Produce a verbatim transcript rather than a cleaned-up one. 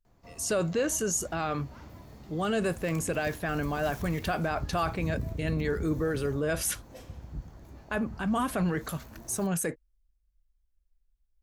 So this is um, one of the things that I've found in my life when you're talking about talking in your Ubers or Lyfts. I'm, I'm often recall someone say,